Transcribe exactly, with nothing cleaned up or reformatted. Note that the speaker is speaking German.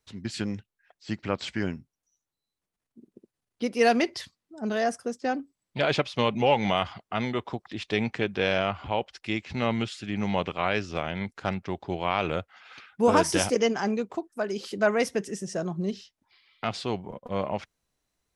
ein bisschen Siegplatz spielen. Geht ihr da mit, Andreas, Christian? Ja, ich habe es mir heute Morgen mal angeguckt. Ich denke, der Hauptgegner müsste die Nummer drei sein, Canto Corale. Wo äh, hast du es dir denn angeguckt? Weil ich bei RaceBets ist es ja noch nicht. Ach so, äh, auf